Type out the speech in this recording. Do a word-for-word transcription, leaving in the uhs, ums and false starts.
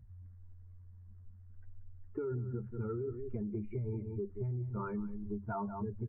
Terms of service can be changed at any time without necessity.